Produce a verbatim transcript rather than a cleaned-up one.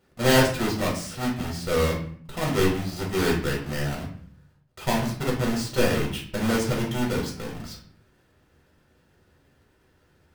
And Aster is not sleepy, so Tom Davies is a very great man. Tom's been up on the stage and knows how to do those things.